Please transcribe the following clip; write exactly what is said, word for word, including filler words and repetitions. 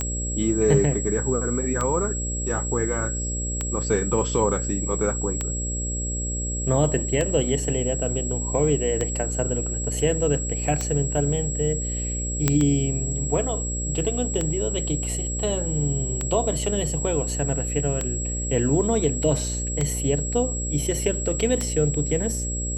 Y de que querías jugar media hora, ya juegas, no sé, dos horas y no te das cuenta. No, te entiendo, y esa es la idea también de un hobby, de descansar de lo que uno está haciendo, despejarse mentalmente. Y bueno, yo tengo entendido de que existen dos versiones de ese juego, o sea, me refiero al el uno y el dos. ¿Es cierto? Y si es cierto, ¿qué versión tú tienes?